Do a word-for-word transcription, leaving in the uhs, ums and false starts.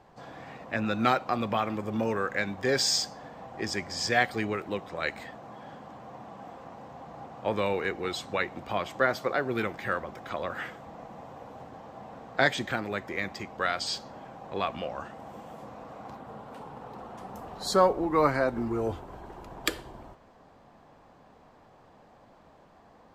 and the nut on the bottom of the motor, and this is exactly what it looked like. Although it was white and polished brass, but I really don't care about the color. I actually kind of like the antique brass a lot more. So we'll go ahead and we'll